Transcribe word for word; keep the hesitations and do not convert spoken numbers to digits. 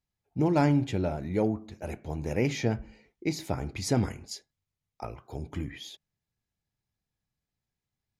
No lain cha la glieud reponderescha es fa in pissamains, ha'l conclüs.